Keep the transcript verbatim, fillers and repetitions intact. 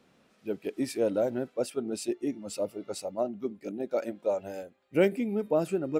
जबकि इस एयरलाइन में पचपन में से एक मुसाफिर का सामान गुम करने का इम्कान है। रैंकिंग में पांचवें नंबर